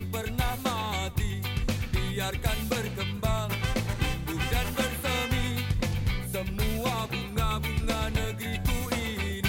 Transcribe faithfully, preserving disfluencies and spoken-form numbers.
pernah mati. Biarkan berkembang, tumbuh dan bersemi semua bunga-bunga negeriku ini.